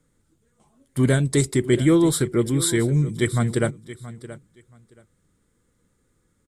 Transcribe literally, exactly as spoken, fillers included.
Durante este periodo se produce un desmantelamiento.